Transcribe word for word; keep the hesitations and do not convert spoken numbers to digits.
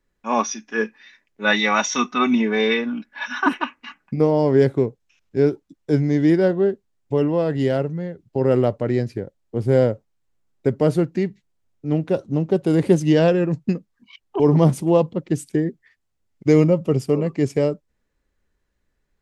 No, si te la llevas a otro nivel. No, viejo. Es- en mi vida, güey, vuelvo a guiarme por la apariencia. O sea, te paso el tip, nunca, nunca te dejes guiar, hermano, por más guapa que esté, de una persona que sea